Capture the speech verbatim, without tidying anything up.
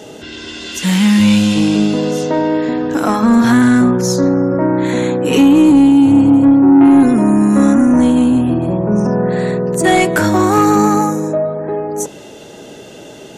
There is a house in New Orleans. They call